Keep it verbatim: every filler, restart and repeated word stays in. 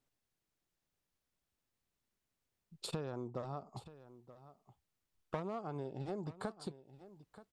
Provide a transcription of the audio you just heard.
Şey yani daha bana hani hem dikkat çek